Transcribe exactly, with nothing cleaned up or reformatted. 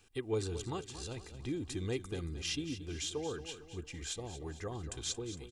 It was as much as I could do to make them sheathe their swords, which you saw were drawn to slay me.